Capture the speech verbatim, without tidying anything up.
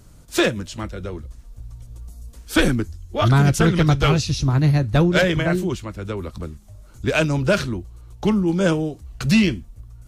فهمت اش معناتها دوله. فهمت وقت معناتها ما تعرفش اش معناها دوله. اي ما يعرفوش معناتها دوله قبل، لانهم دخلوا كل ما هو قديم